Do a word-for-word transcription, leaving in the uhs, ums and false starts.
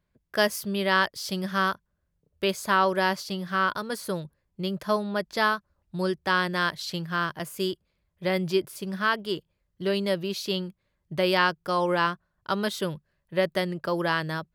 ꯀꯁꯃꯤꯔꯥ ꯁꯤꯡꯍ, ꯄꯦꯁꯥꯎꯔꯥ ꯁꯤꯡꯍ ꯑꯃꯁꯨꯡ ꯅꯤꯡꯊꯧꯃꯆꯥ ꯃꯨꯜꯇꯥꯅꯥ ꯁꯤꯡꯍ ꯑꯁꯤ ꯔꯟꯖꯤꯠ ꯁꯤꯡꯍꯒꯤ ꯂꯣꯏꯅꯕꯤꯁꯤꯡ ꯗꯌꯥ ꯀꯧꯔ ꯑꯃꯁꯨꯡ ꯔꯇꯟ ꯀꯧꯔꯅ